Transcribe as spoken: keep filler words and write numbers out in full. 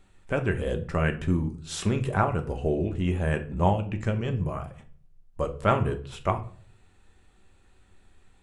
Featherhead tried to slink out of the hole he had gnawed to come in by, but found it stopped.